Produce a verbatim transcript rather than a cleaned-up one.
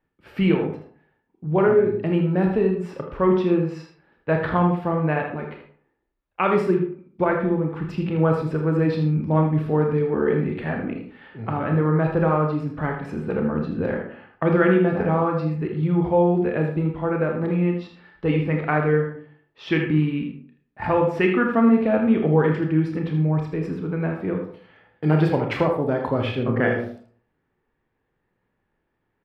field, what are any methods, approaches that come from that? Like, obviously, Black people have been critiquing Western civilization long before they were in the academy, mm-hmm. uh, and there were methodologies and practices that emerged there. Are there any methodologies that you hold as being part of that lineage that you think either should be held sacred from the academy or introduced into more spaces within that field? And I just want to truffle that question okay. with